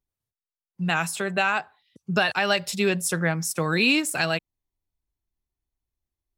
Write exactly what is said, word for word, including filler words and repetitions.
mastered that, but I like to do Instagram stories. I like